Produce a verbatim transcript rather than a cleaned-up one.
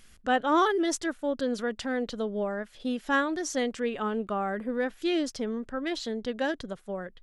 But on Mister Fulton's return to the wharf, he found a sentry on guard who refused him permission to go to the fort.